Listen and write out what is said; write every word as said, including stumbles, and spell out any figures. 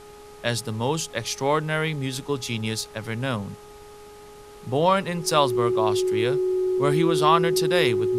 as the most extraordinary musical genius ever known. Born in Salzburg, Austria, where he was honored today with